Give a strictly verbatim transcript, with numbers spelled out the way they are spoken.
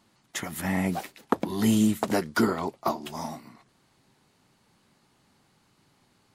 Travag, leave the girl alone.